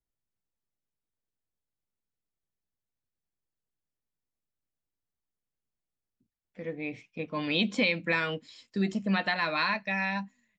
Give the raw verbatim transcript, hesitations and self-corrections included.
Pero que, que comiste, en plan, tuviste que matar a la vaca,